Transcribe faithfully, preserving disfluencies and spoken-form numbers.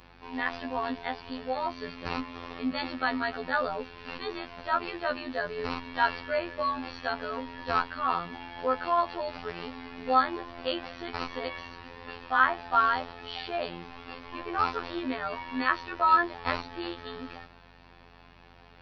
Masterball's S P wall system, invented by Michael Bello. Visit w w w dot spray foam stucco dot com or call toll-free one eight six six, five five, shade. You can also email masterbond S P Inc